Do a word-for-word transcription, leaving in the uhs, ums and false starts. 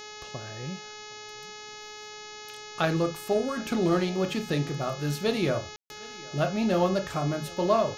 Play. I look forward to learning what you think about this video. Let me know in the comments below.